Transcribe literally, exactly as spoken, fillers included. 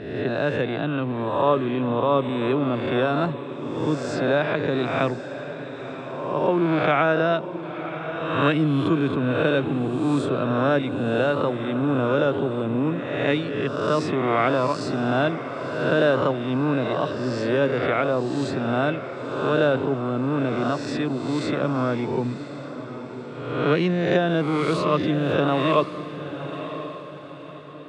في الأثر أنه يقال للمرابي يوم القيامة خذ سلاحك للحرب. وقوله تعالى وإن تبتم فلكم رؤوس أموالكم لا تظلمون ولا تظلمون، أي اقتصروا على رأس المال فلا تظلمون بأخذ الزيادة على رؤوس المال ولا تظلمون بنقص رؤوس أموالكم. وإن كان ذو عسرة فنظرة